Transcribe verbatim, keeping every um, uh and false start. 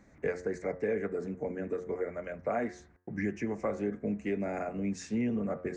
esta estratégia das encomendas governamentais, o objetivo é fazer com que na, no ensino, na pesquisa,